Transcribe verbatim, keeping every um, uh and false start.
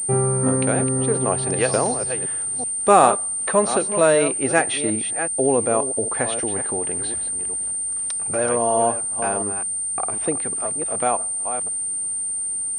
okay, which is nice in itself. Yes. But concert play is actually all about orchestral recordings. There are, um, I think, about